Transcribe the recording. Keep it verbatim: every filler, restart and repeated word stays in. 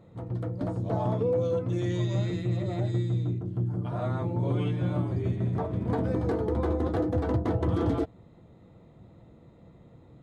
Someday I'm going away.